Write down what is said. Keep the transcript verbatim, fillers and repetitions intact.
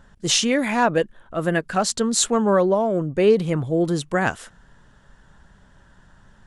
The sheer habit of an accustomed swimmer alone bade him hold his breath.